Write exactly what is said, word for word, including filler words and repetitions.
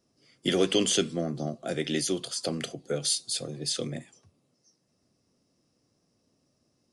Il retourne cependant avec les autres Stormtroopers sur le vaisseau mère.